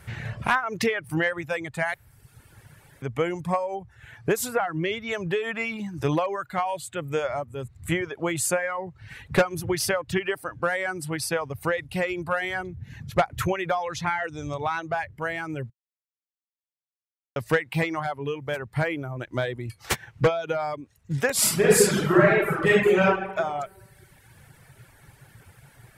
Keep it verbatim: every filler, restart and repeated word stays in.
Hi, I'm Ted from Everything Attachment. The boom pole. This is our medium duty, the lower cost of the of the few that we sell. Comes, we sell two different brands. We sell the Fred Kane brand. It's about twenty dollars higher than the Lineback brand. They're, the Fred Kane will have a little better paint on it, maybe. But um, this this is great for picking up. Uh,